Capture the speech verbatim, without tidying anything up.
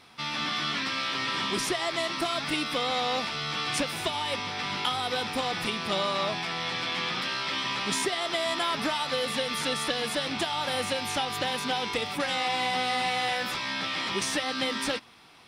We're sending poor people to fight other poor people. We're sending our brothers and sisters and daughters and sons, there's no difference. We're sending to